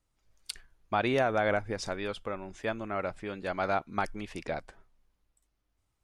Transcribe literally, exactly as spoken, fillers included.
María da gracias a Dios pronunciando una oración llamada Magnificat.